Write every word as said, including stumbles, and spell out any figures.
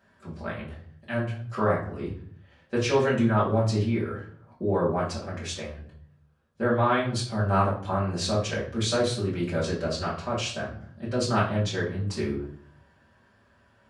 complain, and correctly, that children do not want to hear or want to understand. Their minds are not upon the subject precisely because it does not touch them. It does not enter into